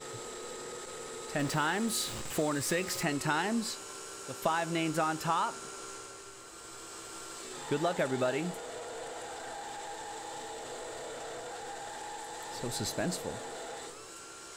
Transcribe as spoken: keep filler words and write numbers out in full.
ten times, four and a six, ten times. The five names on top. Good luck, everybody. So suspenseful.